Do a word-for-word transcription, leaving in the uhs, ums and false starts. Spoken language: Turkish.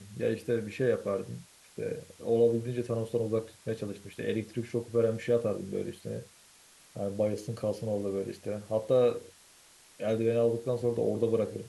Ya işte bir şey yapardım. İşte olabildiğince Thanos'tan uzak tutmaya çalıştım. İşte elektrik şoku veren bir şey atardım böyle üstüne. Yani bayılsın kalsın orada böyle işte. Hatta eldiveni aldıktan sonra da orada bırakırım.